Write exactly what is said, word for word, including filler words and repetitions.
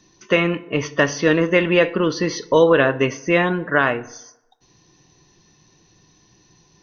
Existen estaciones del Vía Crucis obra de Sean Rice.